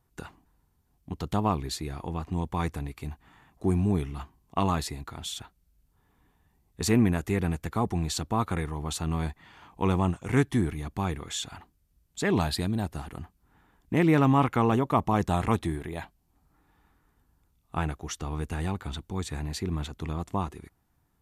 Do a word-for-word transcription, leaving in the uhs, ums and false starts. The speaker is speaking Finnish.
totta. Mutta tavallisia ovat nuo paitanikin, kuin muilla, alaisien kanssa. Ja sen minä tiedän, että kaupungissa paakarirouva sanoi olevan rötyyriä paidoissaan. Sellaisia minä tahdon. Neljällä markalla joka paitaan rötyyriä. Aina Kustaa vetää jalkansa pois ja hänen silmänsä tulevat vaativiksi.